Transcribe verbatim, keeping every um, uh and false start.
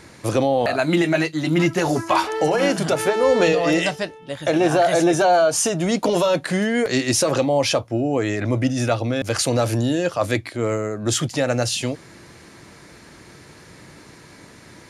Vraiment... Elle a mis les, les militaires au pas. Oui, tout à fait, non, mais... Non, elle, les a fait, les elle, les a, elle les a séduits, convaincus, et, et ça, vraiment, chapeau. Et elle mobilise l'armée vers son avenir, avec euh, le soutien à la nation.